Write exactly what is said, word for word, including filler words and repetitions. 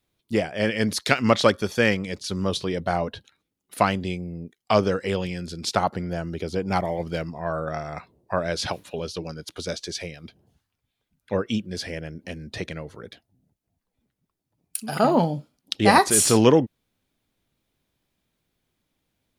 Yeah, and, and it's kind of much like The Thing, it's mostly about finding other aliens and stopping them, because it, not all of them are uh, are as helpful as the one that's possessed his hand or eaten his hand and, and taken over it. Oh, yeah, it's, it's a little.